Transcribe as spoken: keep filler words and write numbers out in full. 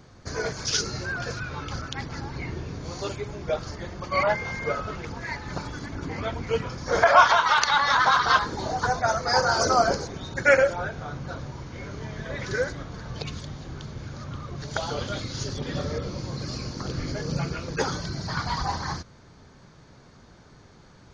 Motor ki munggah sing menawa juga terus. Ora mundur. Karena ora ono.